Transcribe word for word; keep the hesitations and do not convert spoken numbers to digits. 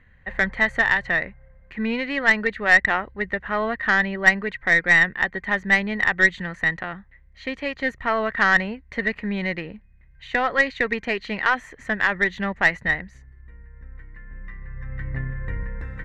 from Tessa Atto, Community Language Worker with the Palawakani Language Program at the Tasmanian Aboriginal Centre. She teaches Palawakani to the community. Shortly she'll be teaching us some Aboriginal place names.